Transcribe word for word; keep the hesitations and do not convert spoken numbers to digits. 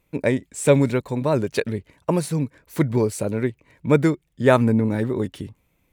ꯑꯩ ꯁꯃꯨꯗ꯭ꯔ ꯈꯣꯡꯕꯥꯜꯗ ꯆꯠꯂꯨꯏ ꯑꯃꯁꯨꯡ ꯐꯨꯠꯕꯣꯜ ꯁꯥꯟꯅꯔꯨꯏ꯫ ꯃꯗꯨ ꯌꯥꯝꯅ ꯅꯨꯡꯉꯥꯏꯕ ꯑꯣꯏꯈꯤ꯫